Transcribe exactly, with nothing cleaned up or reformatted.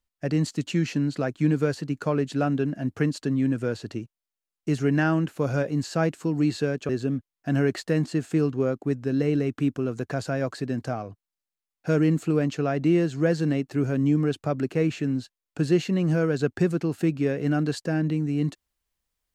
at institutions like University College London and Princeton University, is renowned for her insightful research on Islam and her extensive fieldwork with the Lele people of the Kasai Occidental. Her influential ideas resonate through her numerous publications, positioning her as a pivotal figure in understanding the inter